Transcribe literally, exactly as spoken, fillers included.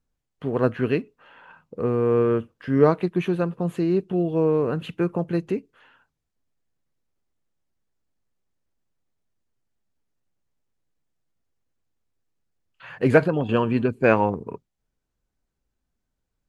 pour la durée. Euh, tu as quelque chose à me conseiller pour euh, un petit peu compléter? Exactement, j'ai envie de faire. euh,